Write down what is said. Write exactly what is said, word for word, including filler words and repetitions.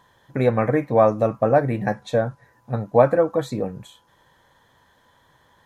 Complir amb el ritual del pelegrinatge en quatre ocasions.